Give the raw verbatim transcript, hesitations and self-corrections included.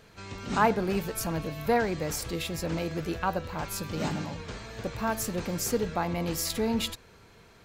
I believe that some of the very best dishes are made with the other parts of the animal, the parts that are considered by many strange